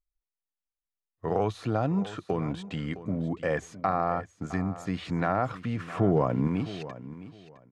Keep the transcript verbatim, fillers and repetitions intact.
Russland und die U S A sind sich nach wie vor nicht